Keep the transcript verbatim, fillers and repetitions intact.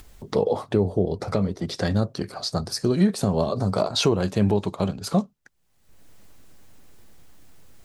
と両方を高めていきたいなっていう感じなんですけど、ゆうきさんはなんか将来展望とかあるんですか？